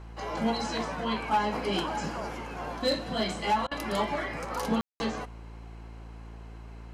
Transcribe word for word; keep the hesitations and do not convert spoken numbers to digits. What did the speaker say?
twenty-six point five eight. Fifth place, Alan Milford.